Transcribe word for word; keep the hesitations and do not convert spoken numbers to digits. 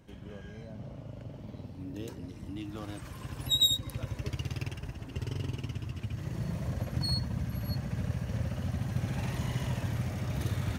Gloria. Hindi, hindi, hindi Gloria.